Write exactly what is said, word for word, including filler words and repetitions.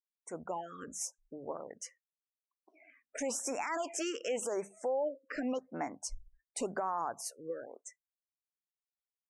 to God's Word. Christianity is a full commitment to God's Word.